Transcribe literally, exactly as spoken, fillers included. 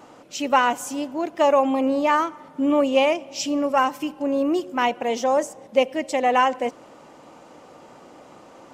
Și vă asigur că România nu e și nu va fi cu nimic mai prejos decât celelalte